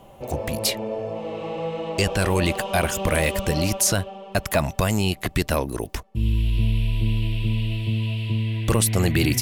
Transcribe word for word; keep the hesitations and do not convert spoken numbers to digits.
купить. Это ролик архпроекта «Лица» от компании Capital Group. Просто наберите